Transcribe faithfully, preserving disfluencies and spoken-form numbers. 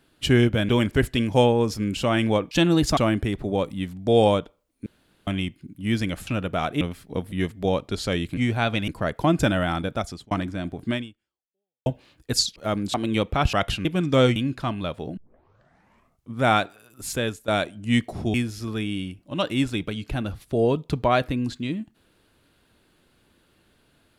tube and doing thrifting hauls and showing what, generally showing people what you've bought, only using a front about it of, of you've bought just so you can, you have any correct content around it. That's just one example of many. It's um, something your passion action, even though income level that says that you could easily, or not easily, but you can afford to buy things new.